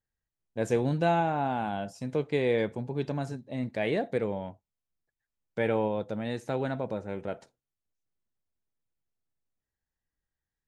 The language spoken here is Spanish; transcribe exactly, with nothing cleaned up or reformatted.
La segunda siento que fue un poquito más en en caída, pero, pero también está buena para pasar el rato.